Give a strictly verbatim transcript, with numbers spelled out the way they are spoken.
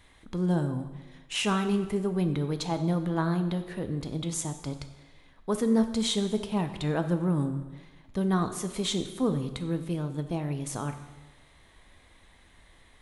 Below, shining through the window which had no blind or curtain to intercept it, was enough to show the character of the room, though not sufficient fully to reveal the various art.